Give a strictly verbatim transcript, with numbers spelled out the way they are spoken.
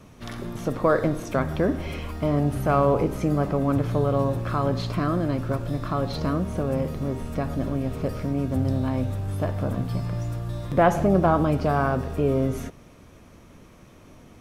support instructor, and so it seemed like a wonderful little college town, and I grew up in a college town, so it was definitely a fit for me the minute I set foot on campus. The best thing about my job is